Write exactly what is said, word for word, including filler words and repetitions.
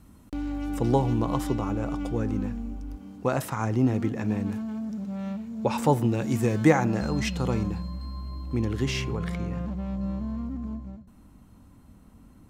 فاللهم أفض على أقوالنا وأفعالنا بالأمانة، واحفظنا إذا بعنا أو اشترينا من الغش والخيانة.